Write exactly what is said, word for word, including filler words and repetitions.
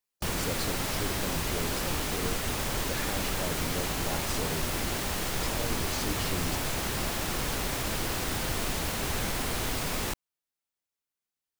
this episode should have been enjoyed on Twitter. The hashtag NetLasso conversations